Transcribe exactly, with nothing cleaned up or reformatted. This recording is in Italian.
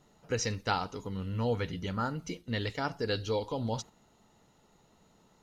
Presentato come un nove di diamanti, nelle carte da gioco mostra